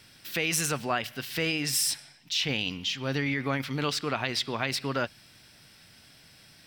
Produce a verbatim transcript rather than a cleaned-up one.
phases of life, the phase change, whether you're going from middle school to high school, high school to